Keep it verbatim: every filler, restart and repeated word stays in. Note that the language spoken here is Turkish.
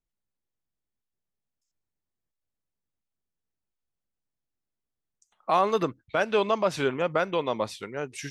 Anladım. Ben de ondan bahsediyorum ya. Ben de ondan bahsediyorum ya. Şu